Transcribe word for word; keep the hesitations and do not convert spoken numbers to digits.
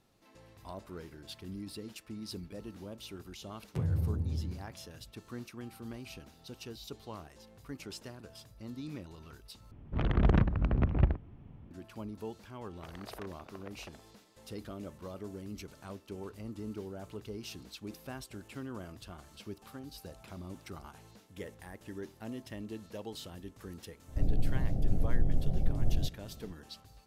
Operators can use H P's embedded web server software for easy access to printer information such as supplies, printer status, and email alerts. one hundred twenty volt power lines for operation. Take on a broader range of outdoor and indoor applications with faster turnaround times with prints that come out dry. Get accurate, unattended, double-sided printing and attract environmentally conscious customers.